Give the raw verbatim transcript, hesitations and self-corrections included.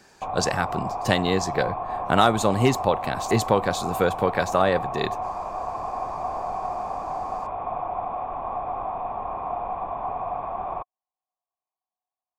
as it happened ten years ago. And I was on his podcast. His podcast was the first podcast I ever did.